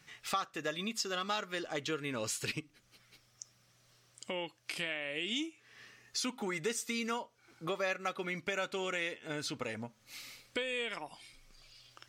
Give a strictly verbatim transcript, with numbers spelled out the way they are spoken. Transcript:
fatte dall'inizio della Marvel ai giorni nostri. Ok. Su cui Destino governa come imperatore eh, supremo. Però